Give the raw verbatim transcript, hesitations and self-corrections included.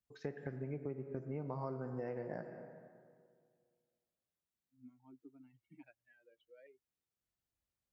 Set कर देंगे, कोई दिक्कत नहीं है, माहौल बन जाएगा यार। माहौल तो बनाएंगे यार आदर्श भाई।